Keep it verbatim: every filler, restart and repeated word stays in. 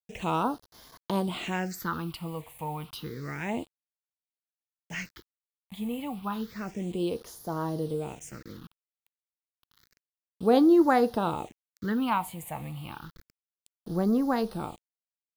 wake up and have something to look forward to, right? Like, you need to wake up and be excited about something. When you wake up, let me ask you something here. When you wake up,